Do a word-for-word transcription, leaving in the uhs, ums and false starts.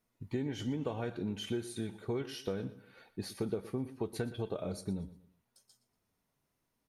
Die dänische Minderheit in Schleswig-Holstein ist von der fünf Prozent Hürde ausgenommen.